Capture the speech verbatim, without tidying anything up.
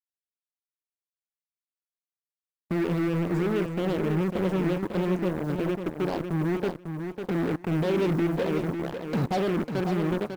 زي الخانق لما انت مثلا بياخد انا مثلا لما تيجي تكتب كده على الكمبيوتر الكومبايلر بيبدا الحاجه اللي بتترجم اللغه